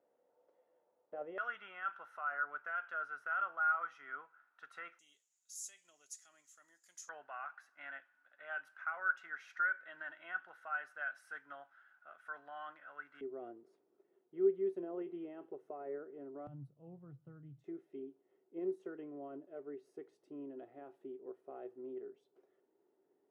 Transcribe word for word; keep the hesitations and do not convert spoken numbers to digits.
Now the L E D amplifier, what that does is that allows you to take the signal that's coming from your control box and it adds power to your strip and then amplifies that signal uh, for long L E D runs. You would use an L E D amplifier in runs over thirty-two feet, inserting one every sixteen and a half feet or five meters.